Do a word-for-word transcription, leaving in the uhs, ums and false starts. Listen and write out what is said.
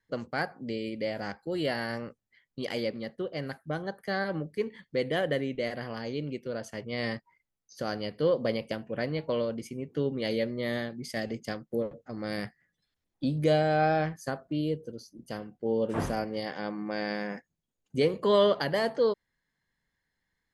tempat di daerahku yang mie ayamnya tuh enak banget Kak. Mungkin beda dari daerah lain gitu rasanya. Soalnya tuh banyak campurannya kalau di sini tuh mie ayamnya bisa dicampur sama iga, sapi, terus dicampur misalnya sama jengkol, ada tuh.